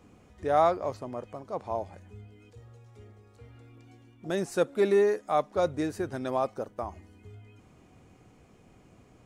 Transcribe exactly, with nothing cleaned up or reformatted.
त्याग और समर्पण का भाव है। मैं इन सबके लिए आपका दिल से धन्यवाद करता हूँ।